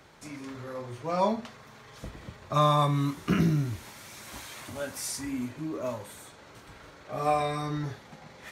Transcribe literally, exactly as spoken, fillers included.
Eden Grove as well. Um, let's see, who else? Um,